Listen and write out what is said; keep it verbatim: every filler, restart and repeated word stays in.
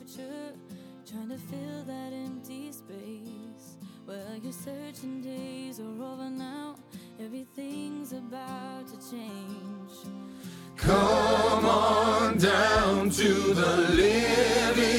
Trying to fill that empty space. Well, your searching days are over now. Everything's about to change. Come on down to the living